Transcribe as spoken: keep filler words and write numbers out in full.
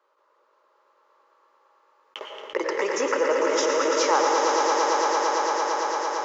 Предупреди, когда будешь включаться.